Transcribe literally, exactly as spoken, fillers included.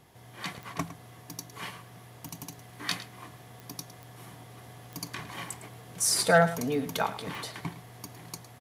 Let's start off a new document.